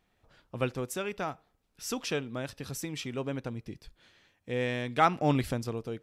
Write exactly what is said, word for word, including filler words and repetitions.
אבל אתה יוצר איתה סוג של מערכת יחסים שהיא לא באמת אמיתית. גם OnlyFans על אותו